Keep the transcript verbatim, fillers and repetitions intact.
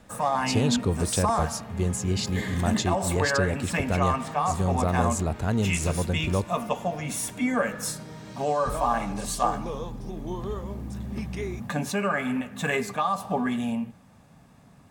ciężko wyczerpać, więc jeśli macie jeszcze jakieś pytania związane z lataniem, z zawodem pilota, considering today's gospel reading,